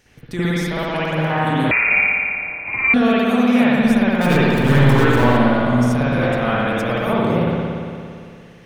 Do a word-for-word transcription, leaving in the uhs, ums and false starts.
doing stuff like that. You know, like, oh yeah, who's that guy that's doing words on, on the set at that time? And it's like, oh yeah.